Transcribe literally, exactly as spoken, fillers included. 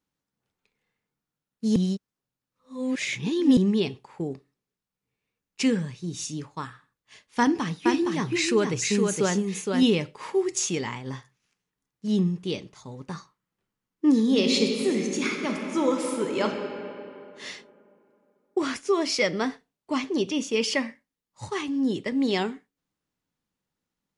一哦，谁迷面哭？这一席话，反把鸳鸯说的心酸也哭起来了。因点头道：“你也是自家要作死哟。我做什么？管你这些事儿，坏你的名儿。”